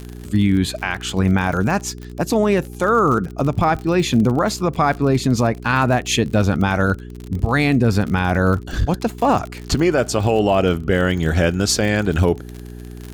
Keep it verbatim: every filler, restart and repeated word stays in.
views actually matter. That's that's only a third of the population. The rest of the population is like, ah, that shit doesn't matter. Brand doesn't matter. What the fuck? To me, that's a whole lot of burying your head in the sand and hope